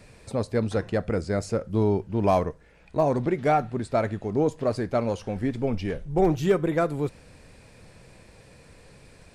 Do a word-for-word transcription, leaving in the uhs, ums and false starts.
Nós temos aqui a presença do, do Lauro. Lauro, obrigado por estar aqui conosco, por aceitar o nosso convite. Bom dia. Bom dia, obrigado você.